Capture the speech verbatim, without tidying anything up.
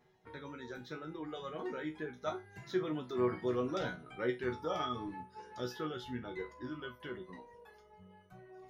கட்டகமணி ஜங்ஷன்லேருந்து உள்ளே வரோம், ரைட் எடுத்தா ஸ்ரீபெரும்புத்தூர் ரோடு போகிறோம்ல, ரைட் எடுத்தா அஷ்டலட்சுமி நகர், இது லெஃப்ட் எடுக்கணும்.